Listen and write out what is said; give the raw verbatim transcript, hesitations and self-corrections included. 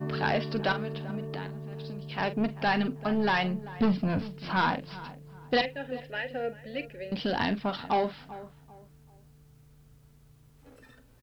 Preis du damit mit deiner Selbstständigkeit, mit deinem Online-Business zahlst. Vielleicht auch ein zweiter Blickwinkel einfach auf